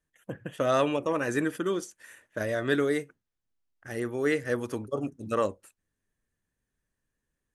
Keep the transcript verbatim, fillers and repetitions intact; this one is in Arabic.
فهم طبعا عايزين الفلوس. فهيعملوا ايه؟ هيبقوا ايه؟ هيبقوا تجار مخدرات.